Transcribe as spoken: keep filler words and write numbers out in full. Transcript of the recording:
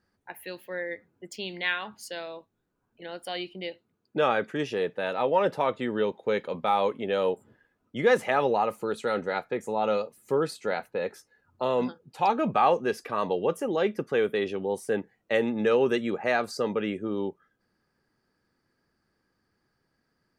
I feel for the team now. So, you know, that's all you can do. No, I appreciate that. I want to talk to you real quick about, you know, you guys have a lot of first round draft picks, a lot of first draft picks. Um, uh-huh. Talk about this combo. What's it like to play with A'ja Wilson and know that you have somebody who